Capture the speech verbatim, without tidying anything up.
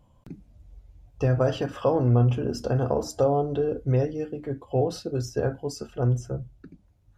Der Weiche Frauenmantel ist eine ausdauernde, mehrjährige große bis sehr große Pflanze.